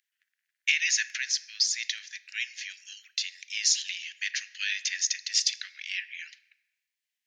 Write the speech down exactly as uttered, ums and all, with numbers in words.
It is a principal seat of the Greenville Mountain-Easley Metropolitan Statistical Area.